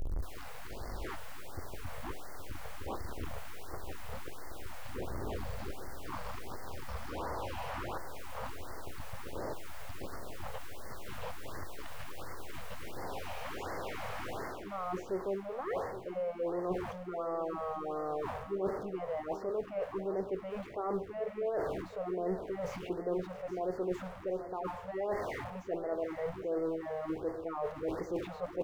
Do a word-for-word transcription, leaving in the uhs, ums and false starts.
Secondo me è un'ottima, un'ottima idea, solo che ovviamente per il camper solamente se ci dobbiamo soffermare solo su tre tappe mi sembra veramente un, un peccato, perché se ci